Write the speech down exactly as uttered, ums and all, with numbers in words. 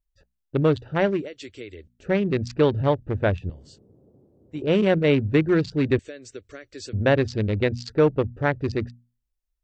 the most highly educated, trained and skilled health professionals. The A M A vigorously defends the practice of medicine against scope of practice